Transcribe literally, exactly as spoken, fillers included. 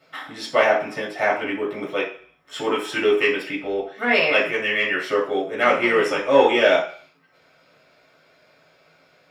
you just by happenstance happen to be working with like sort of pseudo famous people, right? Like and they're in your circle. And out here, it's like, oh yeah,